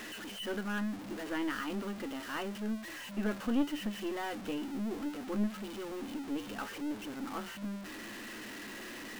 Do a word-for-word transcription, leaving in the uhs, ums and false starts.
spricht Sullivan über seine Eindrücke der Reise, über politische Fehler der E U und der Bundesregierung im Blick auf den Mittleren Osten,